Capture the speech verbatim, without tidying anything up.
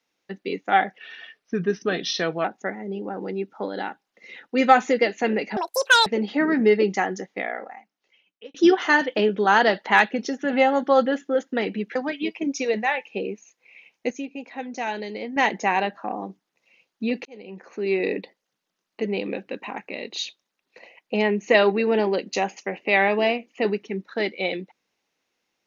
with B S A R. So this might show up for anyone when you pull it up. We've also got some that come with, and here we're moving down to Faraway. If you have a lot of packages available, this list might be, what you can do in that case is you can come down and in that data call, you can include the name of the package. And so we want to look just for Faraway, so we can put in